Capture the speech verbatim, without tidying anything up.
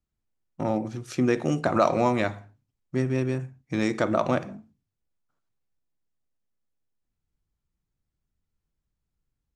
Ồ, phim phim đấy cũng cảm động đúng không nhỉ? Biết biết biết, cái đấy cảm động ấy.